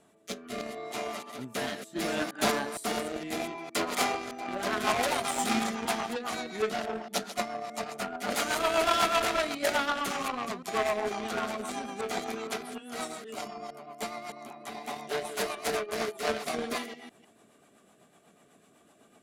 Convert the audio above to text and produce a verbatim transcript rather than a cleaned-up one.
That's what I say. I want you again. Oh, yeah, bro, you know it's a good thing to see. Just a good thing to see.